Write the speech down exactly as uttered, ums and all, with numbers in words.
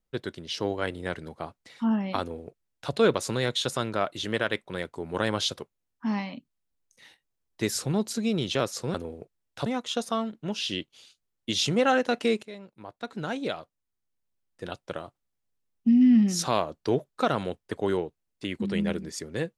る時に障害になるのが、はい。あの、例えばその役者さんがいじめられっ子の役をもらいましたと。はい。で、その次に、じゃあ、その、あの、他の役者さん、もし、いじめられた経験全くないやってなったら、うん。さあ、どっから持ってこようっていうことになるんうん。ですよね。